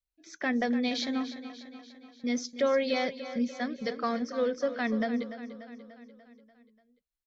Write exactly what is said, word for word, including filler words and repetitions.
its condemnation of Nestorianism, the council also condemned